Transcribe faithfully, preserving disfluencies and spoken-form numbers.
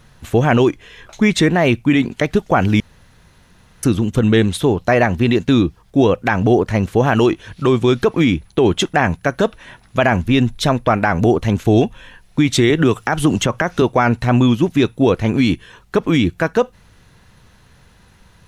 phố Hà Nội. Quy chế này quy định cách thức quản lý sử dụng phần mềm sổ tay đảng viên điện tử của Đảng bộ thành phố Hà Nội đối với cấp ủy, tổ chức đảng các cấp và đảng viên trong toàn Đảng bộ thành phố. Quy chế được áp dụng cho các cơ quan tham mưu giúp việc của thành ủy, cấp ủy các cấp